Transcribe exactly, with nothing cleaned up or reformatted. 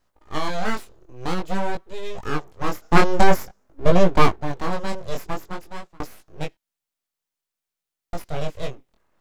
unless majority of respondents believe that the government is responsible for making us to live in.